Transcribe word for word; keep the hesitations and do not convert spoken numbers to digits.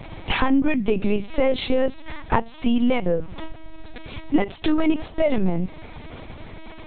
one hundred degrees Celsius at sea level. Let's do an experiment.